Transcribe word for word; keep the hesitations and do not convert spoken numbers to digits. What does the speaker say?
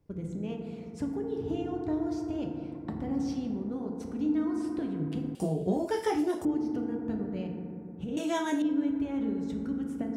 そうですね、そこに塀を倒して新しいものを作り直すという結構大掛かりな工事となったので、塀側に植えてある植物たち